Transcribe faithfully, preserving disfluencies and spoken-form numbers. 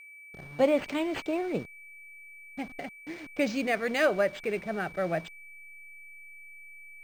But it's kind of scary. Because you never know what's going to come up or what's